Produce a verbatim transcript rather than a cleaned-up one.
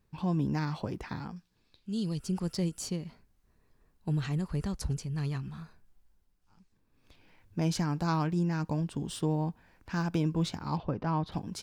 然后米娜回他，你以为经过这一切我们还能回到从前那样吗？没想到丽娜公主说她并不想要回到从前，